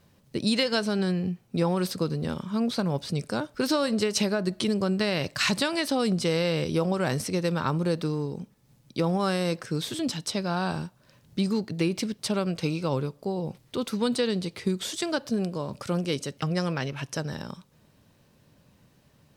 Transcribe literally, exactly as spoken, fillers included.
일에 가서는 영어를 쓰거든요. 한국 사람 없으니까. 그래서 이제 제가 느끼는 건데 가정에서 이제 영어를 안 쓰게 되면 아무래도 영어의 그 수준 자체가 미국 네이티브처럼 되기가 어렵고 또 두 번째는 이제 교육 수준 같은 거 그런 게 이제 영향을 많이 받잖아요.